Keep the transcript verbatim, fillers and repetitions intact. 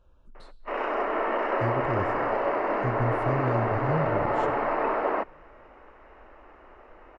David Wolford, who have been following behind Marisha.